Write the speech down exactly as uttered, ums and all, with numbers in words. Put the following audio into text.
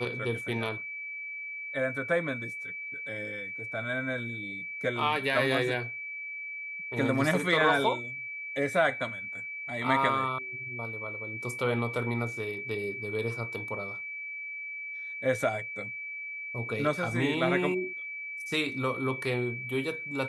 de- creo que del se final. llama. El Entertainment District, eh, que están en el, que Ah, el, ya, vamos a ya, decir, ya. que ¿En el el demonio Distrito Rojo? final, exactamente, ahí me quedé. Ah, vale, vale, vale. Entonces todavía no terminas de, de, de ver esa temporada. Exacto. Ok, No sé a si la recom- mí, sí, lo, lo que yo ya la